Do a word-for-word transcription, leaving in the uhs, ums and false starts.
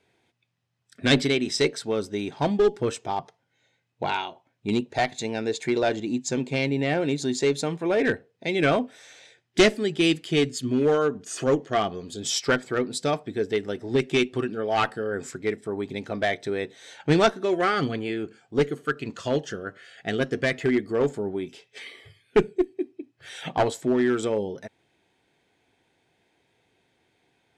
nineteen eighty-six was the Humble Push Pop. Wow. Unique packaging on this treat allowed you to eat some candy now and easily save some for later. And, you know, definitely gave kids more throat problems and strep throat and stuff because they'd, like, lick it, put it in their locker, and forget it for a week and then come back to it. I mean, what could go wrong when you lick a freaking culture and let the bacteria grow for a week? I was four years old.